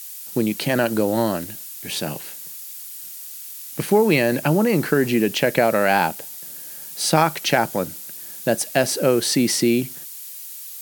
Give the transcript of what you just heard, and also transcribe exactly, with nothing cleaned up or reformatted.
when you cannot go on yourself. Before we end, I want to encourage you to check out our app, Sock Chaplain. That's S O C C